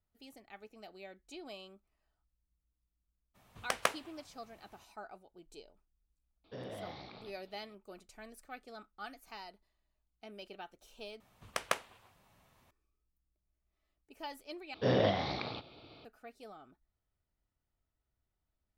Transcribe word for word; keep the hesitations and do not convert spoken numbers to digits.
and everything that we are doing are keeping the children at the heart of what we do. So we are then going to turn this curriculum on its head and make it about the kids. Because in reality, the curriculum